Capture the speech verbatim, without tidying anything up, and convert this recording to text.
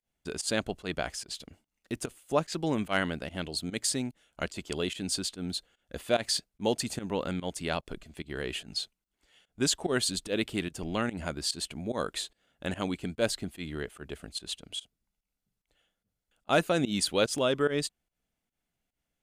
a sample playback system. It's a flexible environment that handles mixing, articulation systems, effects, multi-timbral, and multi-output configurations. This course is dedicated to learning how this system works and how we can best configure it for different systems. I find the East-West libraries